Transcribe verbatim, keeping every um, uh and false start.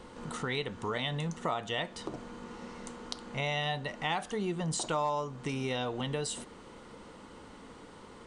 create a brand new project. And after you've installed the uh, Windows